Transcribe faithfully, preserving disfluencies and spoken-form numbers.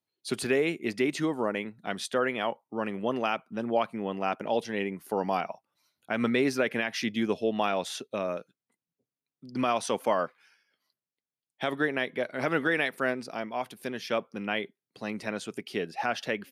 So today is day two of running. I'm starting out running one lap, then walking one lap and alternating for a mile. I'm amazed that I can actually do the whole mile, uh, the mile so far. Have a great night. Having a great night, friends. I'm off to finish up the night playing tennis with the kids. Hashtag